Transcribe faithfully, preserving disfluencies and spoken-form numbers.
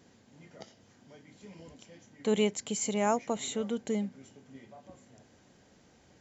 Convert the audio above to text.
турецкий сериал повсюду ты